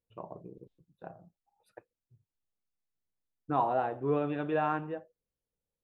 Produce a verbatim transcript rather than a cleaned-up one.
so, cioè, no, dai, due ore a Mirabilandia.